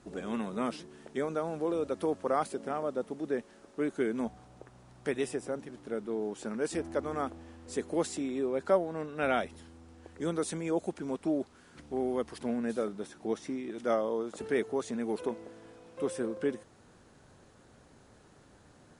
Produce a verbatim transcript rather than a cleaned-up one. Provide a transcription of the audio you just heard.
ono, znaš, i onda on volio da to poraste trava, da to bude koliko je, no, pedeset centimetara do sedamdeset, kad ona se kosi, ovaj, kao ono na rajtu. I onda se mi okupimo tu, ovaj, pošto on ne da da se kosi, da se prije kosi nego što to se pred